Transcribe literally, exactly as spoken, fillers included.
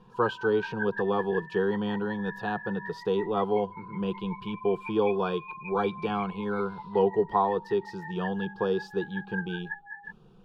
frustration with the level of gerrymandering that's happened at the state level, mm-hmm. making people feel like right down here, local politics is the only place that you can be